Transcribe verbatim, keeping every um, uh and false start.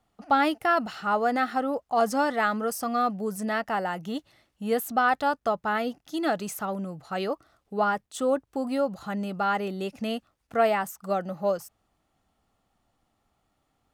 तपाईँका भावनाहरू अझ राम्रोसँग बुझ्नाका लागि यसबाट तपाईँ किन रिसाउनुभयो वा चोट पुग्यो भन्नेबारे लेख्ने प्रयास गर्नुहोस्।